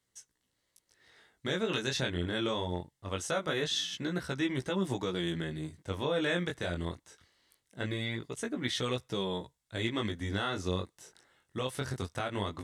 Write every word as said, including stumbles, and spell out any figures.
מעבר לזה שאני עונה לו, אבל סבא, יש שני נכדים יותר מבוגרים ממני, תבוא אליהם בטענות. אני רוצה גם לשאול אותו, האם המדינה הזאת לא הופכת אותנו